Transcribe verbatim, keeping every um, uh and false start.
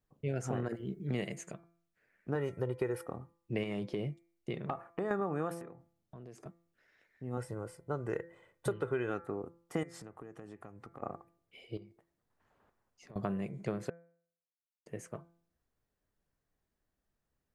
映画そんなに見ないですか？何、何系ですか？恋愛系っていうのは。あ、恋愛も見ますよ。本当ですか？見ます見ます。なんで、ちょっと古いだと、天使のくれた時間とか。ええー。わかんない。でもそれですか？